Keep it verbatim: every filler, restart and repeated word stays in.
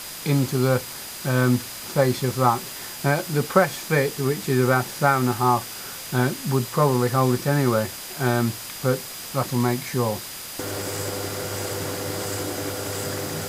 into the um, face of that. Uh, the press fit, which is about a thou and a half, uh, would probably hold it anyway, um, but that'll make sure.